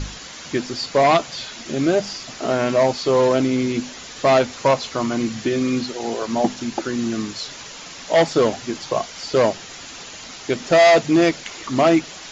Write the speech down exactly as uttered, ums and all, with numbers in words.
gets a spot in this, and also any five plus from any bins or multi-premiums also get spots. So, got Todd, Nick, Mike,